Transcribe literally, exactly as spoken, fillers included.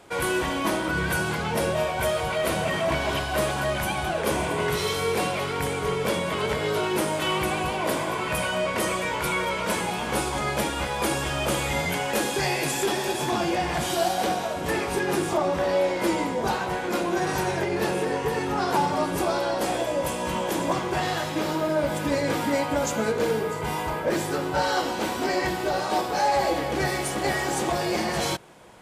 Is de man minder op één, niks is van je.